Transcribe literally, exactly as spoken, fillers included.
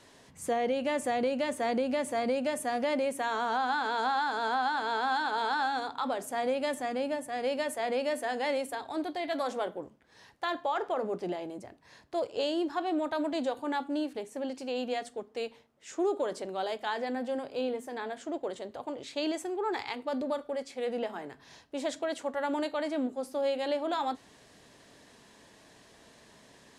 సరిగ సరిగ సరిగ సరిగ సగరి సా আবার সারিগা সারিগা সারিগা সারিগা সাগারি সা অন্তত এটা দশ বার করুন, তারপর পরবর্তী লাইনে যান। তো এইভাবে মোটামুটি যখন আপনি ফ্লেক্সিবিলিটির এই রেয়াজ করতে শুরু করেছেন, গলায় কাজ আনার জন্য এই লেসন আনা শুরু করেছেন, তখন সেই লেসনগুলো না একবার দুবার করে ছেড়ে দিলে হয় না। বিশেষ করে ছোটরা মনে করে যে মুখস্থ হয়ে গেলে হলো, আমার